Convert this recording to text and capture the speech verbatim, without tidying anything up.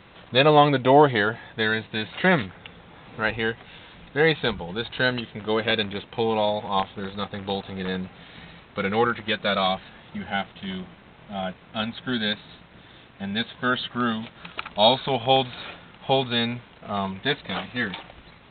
Then along the door here, there is this trim right here. Very simple. This trim, you can go ahead and just pull it all off. There's nothing bolting it in. But in order to get that off, you have to uh, unscrew this. And this first screw also holds holds in um, this guy here.